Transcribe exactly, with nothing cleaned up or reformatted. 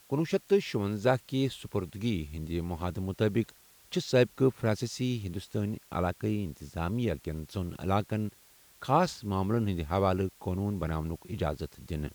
کنۄہ شیتھ تہٕ شُۄنزاہ کہِ سپُردٕگی ہٕنٛدِ مُہادٕ مُطٲبِق چھِ سٲبقہٕ فرانسیسی ہندوستٲنی علاقٲئی انتظامیہ کٮ۪ن ژۄن علاقن خاص معاملن ہٕنٛدِ حوالہٕ قونوٗن بناونُک اجازت دِنہٕ۔